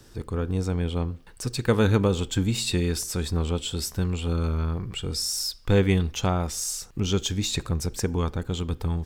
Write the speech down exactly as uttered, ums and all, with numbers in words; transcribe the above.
Akurat nie zamierzam. Co ciekawe, chyba rzeczywiście jest coś na rzeczy z tym, że przez pewien czas rzeczywiście koncepcja była taka, żeby tę